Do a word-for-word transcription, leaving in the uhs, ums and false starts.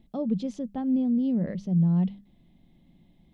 Oh, but just a thumbnail nearer, said Nod.